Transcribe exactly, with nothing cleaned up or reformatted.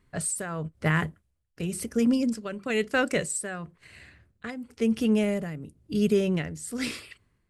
So that basically means one pointed focus. So I'm thinking it, I'm eating, I'm sleeping.